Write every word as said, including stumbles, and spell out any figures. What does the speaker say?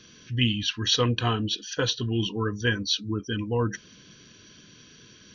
These were sometimes festivals or events within larger